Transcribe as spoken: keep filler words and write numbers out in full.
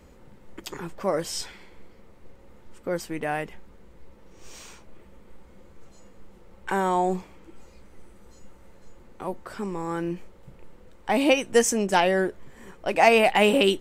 Of course. Of course we died. Ow. Oh, come on. I hate this entire... Like, I, I hate